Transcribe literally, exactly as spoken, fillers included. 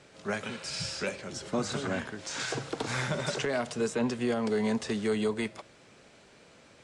Records. Records. Lots of records. Straight after this interview, I'm going into Yo Yogi.